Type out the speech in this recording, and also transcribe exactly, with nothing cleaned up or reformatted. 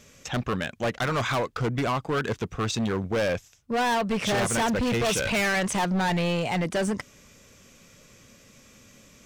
temperament. Like, I don't know how it could be awkward if the person you're with... Well, because some people's parents have money and it doesn't...